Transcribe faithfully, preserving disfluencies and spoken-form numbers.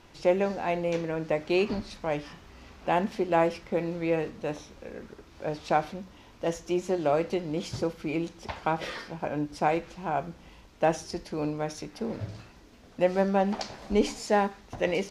Stellung einnehmen und dagegen sprechen, dann vielleicht können wir das äh, schaffen, dass diese Leute nicht so viel Kraft und Zeit haben, das zu tun, was sie tun. Denn wenn man nichts sagt, dann ist